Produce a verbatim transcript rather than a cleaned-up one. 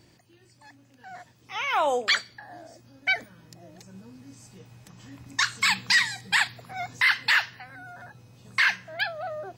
Ow!